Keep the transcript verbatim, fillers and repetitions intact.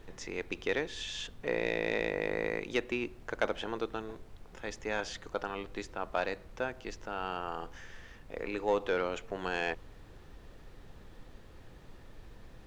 έτσι, επίκαιρες, ε, γιατί κακά τα ψέματα όταν θα εστιάσει και ο καταναλωτής στα απαραίτητα και στα ε, λιγότερο, ας πούμε,